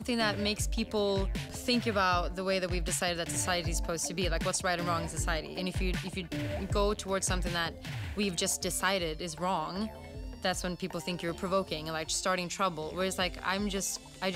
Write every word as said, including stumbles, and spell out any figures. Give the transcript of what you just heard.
Something that makes people think about the way that we've decided that society is supposed to be, like what's right and wrong in society. And if you if you go towards something that we've just decided is wrong, that's when people think you're provoking and like starting trouble. Whereas like I'm just I